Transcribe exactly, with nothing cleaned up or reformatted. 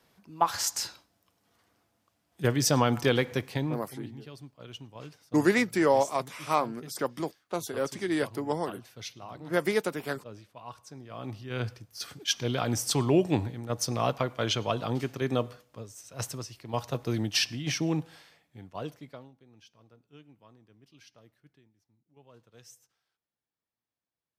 machst. Jag visar meinem Dialekt erkennen, kommer ich nicht aus dem bayerischen Wald. Då vill inte jag att han ska blotta sig. Jag tycker det är jätteobehagligt. Jag vet att det kan... Als ich vor achtzehn Jahren hier die Stelle eines Zoologen im Nationalpark Bayerischer Wald angetreten habe, das erste, was ich gemacht habe, dass ich mit Schneeschuhen in den Wald gegangen bin und stand dann irgendwann in der Mittelsteighütte in diesem Urwaldrest